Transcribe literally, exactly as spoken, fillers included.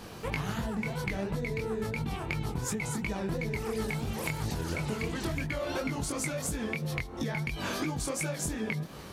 Alex geldi, sexy geldi. Love it when the girl them look so sexy, yeah, look so sexy.